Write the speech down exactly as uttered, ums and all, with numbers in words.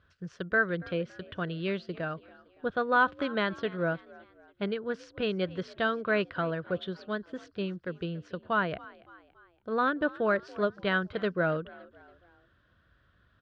and suburban taste of twenty years ago, with a lofty mansard roof, and it was painted the stone-gray color which was once esteemed for being so quiet. The lawn before it sloped down to the road,